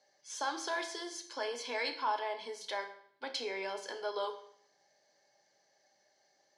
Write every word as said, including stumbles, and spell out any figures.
Some sources place Harry Potter and his Dark Materials in the local